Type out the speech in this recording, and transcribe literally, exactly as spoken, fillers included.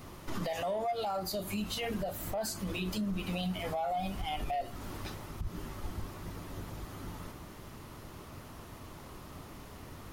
The novel also featured the first meeting between Evaline and Mel.